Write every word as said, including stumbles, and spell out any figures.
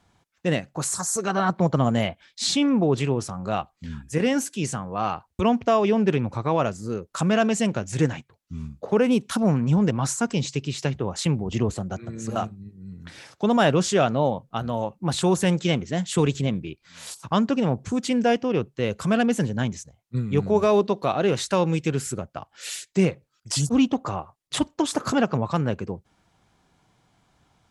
でね、これさすがだなと思ったのがね、辛坊治郎さんが、うん、ゼレンスキーさんはプロンプターを読んでるにもかかわらずカメラ目線からずれないと、うん、これに多分日本で真っ先に指摘した人は辛坊治郎さんだったんですが、うん、この前ロシアのあの、まあ、勝戦記念日ですね、勝利記念日、あの時にもプーチン大統領ってカメラ目線じゃないんですね、うんうん、横顔とかあるいは下を向いてる姿で、自撮りとかちょっとしたカメラかも分かんないけど